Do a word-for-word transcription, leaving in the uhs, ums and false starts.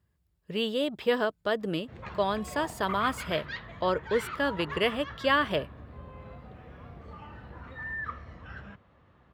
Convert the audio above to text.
ऋयेभ्यः पद में कौन सा समास है और उसका विग्रह क्या है?